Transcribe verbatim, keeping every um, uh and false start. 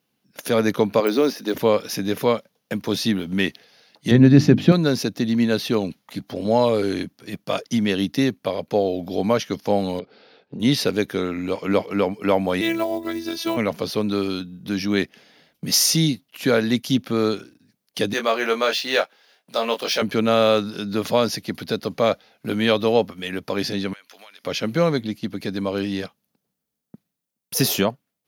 faire des comparaisons, c'est des fois, c'est des fois impossible. Mais il y a une déception dans cette élimination qui, pour moi, n'est pas imméritée par rapport au gros match que font Nice avec leurs leur, leur, leur moyens, leur organisation et leur façon de, de jouer. Mais si tu as l'équipe qui a démarré le match hier dans notre championnat de France, qui n'est peut-être pas le meilleur d'Europe, mais le Paris Saint-Germain, pour moi, n'est pas champion avec l'équipe qui a démarré hier. C'est sûr.